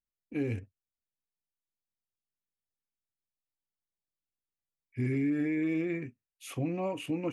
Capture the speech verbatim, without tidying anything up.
ええ、へえ、そんな、そんな